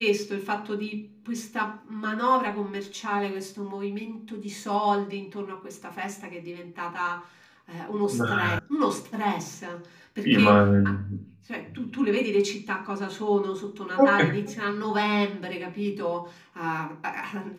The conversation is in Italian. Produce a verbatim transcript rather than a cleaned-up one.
questo, il fatto di questa manovra commerciale, questo movimento di soldi intorno a questa festa che è diventata eh, uno stress, Beh, uno stress, sì, perché ma ah, cioè, tu, tu le vedi le città cosa sono sotto Natale, iniziano a novembre, capito? Ah, ah,